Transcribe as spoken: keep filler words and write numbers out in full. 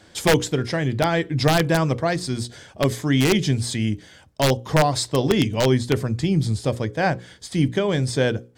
It's folks that are trying to die, drive down the prices of free agency across the league, all these different teams and stuff like that. Steve Cohen said,